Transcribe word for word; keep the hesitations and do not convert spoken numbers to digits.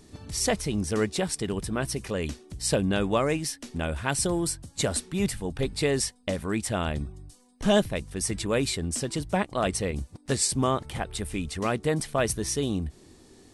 Settings are adjusted automatically, so no worries, no hassles, just beautiful pictures every time. Perfect for situations such as backlighting. The Smart Capture feature identifies the scene